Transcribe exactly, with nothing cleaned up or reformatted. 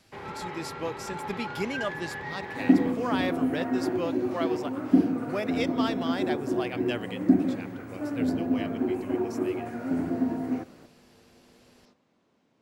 To this book since the beginning of this podcast, before I ever read this book, before I was like, when in my mind I was like, I'm never getting to the chapter books. There's no way I'm going to be doing this thing.